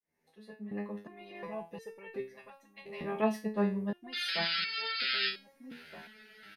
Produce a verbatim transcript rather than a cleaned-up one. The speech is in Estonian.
mille kohta meie Euroopa sõbrad ütlevad, et neil on raske toimuvat mõista.